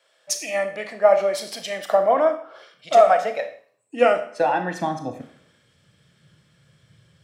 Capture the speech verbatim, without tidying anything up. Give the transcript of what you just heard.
And big congratulations to James Carmona. He took uh, my ticket. Yeah. So I'm responsible for